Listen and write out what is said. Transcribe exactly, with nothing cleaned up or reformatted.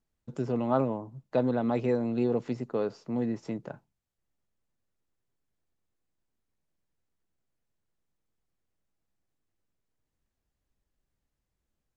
solo en algo. En cambio, la magia de un libro físico es muy distinta.